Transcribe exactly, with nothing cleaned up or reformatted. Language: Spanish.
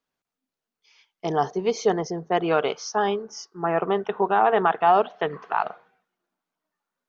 En las divisiones inferiores Sainz mayormente jugaba de marcador central.